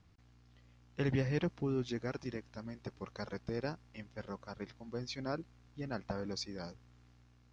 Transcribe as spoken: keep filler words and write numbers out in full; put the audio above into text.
El viajero pudo llegar directamente por carretera, en ferrocarril convencional y en alta velocidad.